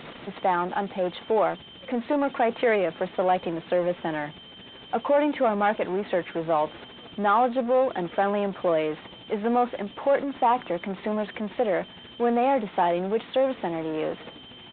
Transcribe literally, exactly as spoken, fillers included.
is found on page four, Consumer Criteria for Selecting a Service Center. According to our market research results, knowledgeable and friendly employees is the most important factor consumers consider when they are deciding which service center to use.